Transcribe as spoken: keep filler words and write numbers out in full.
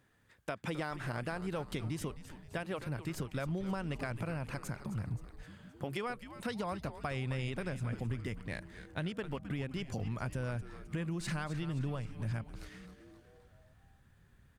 แต่พยายามหาด้านที่เราเก่งที่สุดด้านที่เราถนัดที่สุดและมุ่งมั่นในการพัฒนาทักษะตรงนั้นผมคิดว่าถ้าย้อนกลับไปในตั้งแต่สมัยผมเด็กๆเนี่ยอันนี้เป็นบทเรียนที่ผมอาจจะเรียนรู้ช้าไปนิดนึงด้วยนะครับ